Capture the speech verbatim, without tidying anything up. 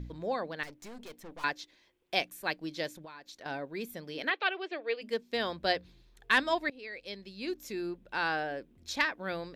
more when I do get to watch X, like we just watched uh, recently. And I thought it was a really good film, but I'm over here in the YouTube uh, chat room,